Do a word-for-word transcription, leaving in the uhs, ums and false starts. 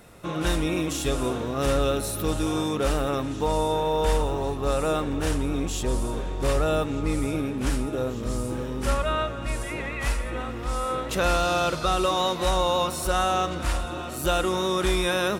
نمیشه و از تو دورم، باورم نمیشه و دارم میمیرم. کربلا واسم ضروریه